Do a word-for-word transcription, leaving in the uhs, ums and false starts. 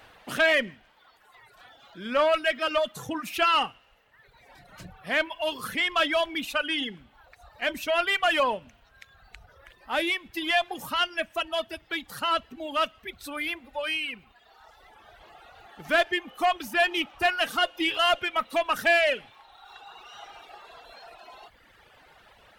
לכם לא לגלות חולשה. הם עורכים היום משאלים, הם שואלים היום האם תהיה מוכן לפנות את ביתך תמורת פיצויים גבוהים, ובמקום זה ניתן לך דירה במקום אחר.